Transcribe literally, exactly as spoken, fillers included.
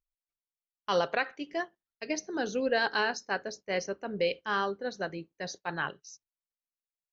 A la pràctica, aquesta mesura ha estat estesa també a altres delictes penals.